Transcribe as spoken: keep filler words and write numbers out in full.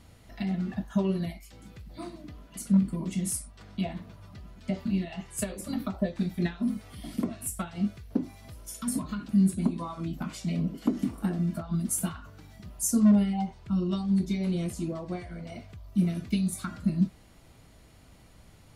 um, a pole in it. It's going to be gorgeous. Yeah, definitely there. So it's going to flap open for now. That's fine. That's what happens when you are refashioning um, garments, that somewhere along the journey as you are wearing it, you know, things happen.